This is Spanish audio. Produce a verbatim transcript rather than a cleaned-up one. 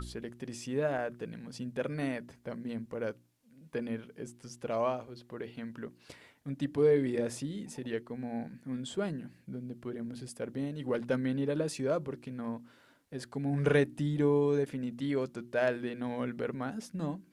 tenemos electricidad, tenemos internet también para tener estos trabajos, por ejemplo. Un tipo de vida así sería como un sueño, donde podríamos estar bien. Igual también ir a la ciudad, porque no es como un retiro definitivo, total, de no volver más, no.